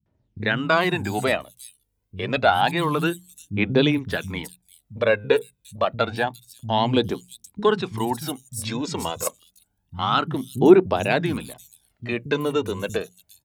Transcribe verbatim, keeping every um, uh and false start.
രണ്ടായിരം രൂപയാണ്. എന്നിട്ട് ആകെയുള്ളത് ഇഡ്ഡലിയും ചട്നിയും, ബ്രെഡ്, ബട്ടർ ജാം, ഓംലറ്റും കുറച്ച് ഫ്രൂട്ട്സും ജ്യൂസും മാത്രം. ആർക്കും ഒരു പരാതിയുമില്ല. കിട്ടുന്നത് തിന്നിട്ട്